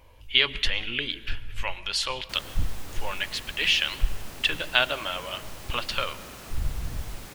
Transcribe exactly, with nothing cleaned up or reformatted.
He obtained leave from the Sultan for an expedition to the Adamawa Plateau.